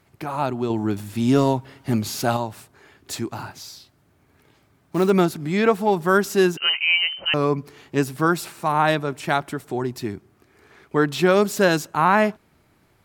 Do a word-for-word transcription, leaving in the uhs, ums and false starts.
God will reveal himself to us. One of the most beautiful verses of Job is verse five of chapter forty-two, where Job says, I